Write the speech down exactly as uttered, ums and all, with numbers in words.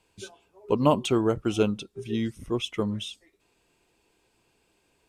but not to represent view frustrums.